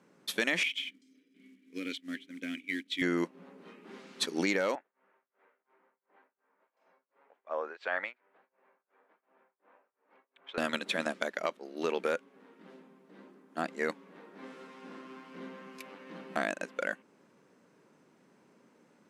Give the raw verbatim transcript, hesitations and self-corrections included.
It's finished. Let us march them down here to Toledo. We'll follow this army. So I'm going to turn that back up a little bit. Not you. Alright, that's better.